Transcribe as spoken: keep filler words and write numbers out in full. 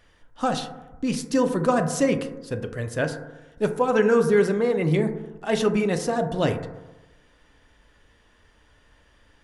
"Hush! Be still, for God's sake," said the princess. "If father knows there is a man in here, I shall be in a sad plight."